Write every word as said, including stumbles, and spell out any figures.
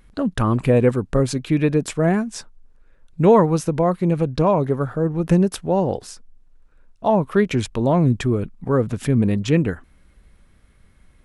No tomcat ever persecuted its rats, nor was the barking of a dog ever heard within its walls. All creatures belonging to it were of the feminine gender.